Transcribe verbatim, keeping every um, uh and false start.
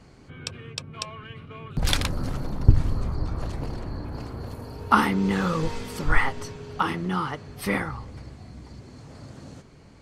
I'm no threat. I'm not feral.